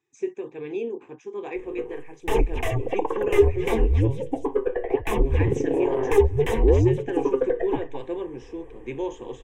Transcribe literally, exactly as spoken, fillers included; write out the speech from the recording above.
ستة وتمانين وكانت شوطة ضعيفة جدا الحارس مسكها، بس دي الكورة الوحيدة اللي اتشاطت ومحدش سميها شوطة، بس انت لو شوط الكورة تعتبر مش شوطة، دي باصة اصلا.